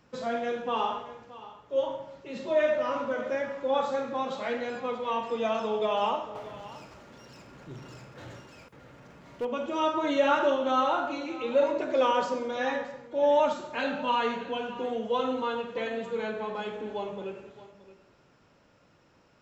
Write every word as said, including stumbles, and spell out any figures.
sine alpha, तो इसको एक काम करते हैं, कॉस अल्फा और साइन अल्फा को आपको याद होगा, तो बच्चों आपको याद होगा कि इलेवेंथ क्लास में cos alpha equal to one minus ten square alpha by two one पर